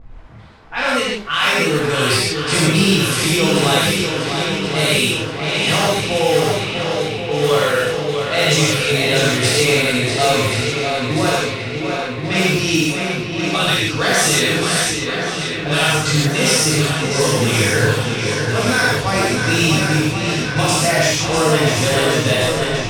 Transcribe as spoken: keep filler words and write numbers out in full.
I don't think either of those, to me, feel like a helpful or educated understanding of what may be unaggressive, an opportunistic world leader, but not quite the mustache twirling villain that